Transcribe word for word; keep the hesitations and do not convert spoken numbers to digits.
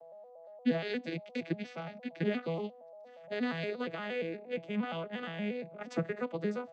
Yeah, it, it, it could be fun. It could be cool. And I, like, I, it came out, and I, I took a couple days off